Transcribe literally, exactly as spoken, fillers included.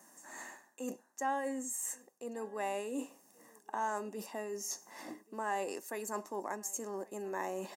It does, in a way, um, because my, for example, I'm still in my